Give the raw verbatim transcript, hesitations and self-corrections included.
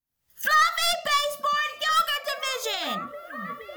Fluffy Baseboard Yoga Division!